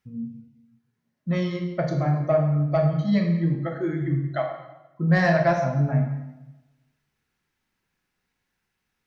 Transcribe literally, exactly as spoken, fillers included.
อืม ในปัจจุบันตอน ตอนนี้ที่ยังอยู่ ก็คืออยู่กับคุณแม่แล้วก็สามีใหม่